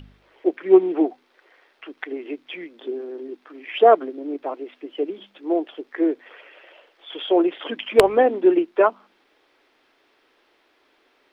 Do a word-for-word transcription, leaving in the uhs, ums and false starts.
au plus haut niveau. Toutes les études les plus fiables menées par des spécialistes montrent que ce sont les structures mêmes de l'État